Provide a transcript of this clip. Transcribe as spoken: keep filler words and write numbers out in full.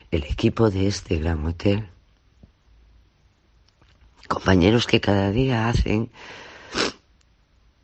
el equipo de este gran hotel. Compañeros que cada día hacen